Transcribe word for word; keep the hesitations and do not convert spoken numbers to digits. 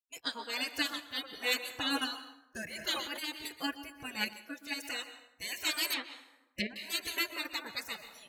की आव्हानांचा हाताळ भलायकी पावलो तरी गांवकरी आपली अर्थीक भलायकी करची आसा तें सांगना तेन्ना तेवढ्याक मारता म्हाका सांग